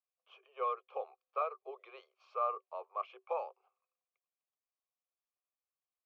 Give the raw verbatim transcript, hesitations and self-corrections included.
gör tomtar och grisar av marsipan.